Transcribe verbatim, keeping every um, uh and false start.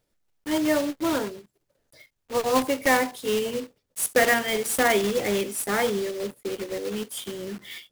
Aí eu, mano, vou ficar aqui esperando ele sair. Aí ele saiu, meu filho, bem bonitinho.